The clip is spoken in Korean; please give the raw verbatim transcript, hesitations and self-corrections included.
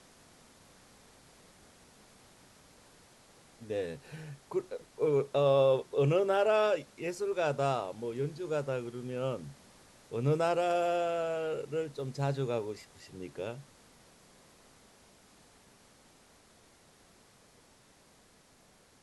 네. 그, 어, 어, 어느 나라 예술가다, 뭐 연주가다 그러면 어느 나라를 좀 자주 가고 싶으십니까?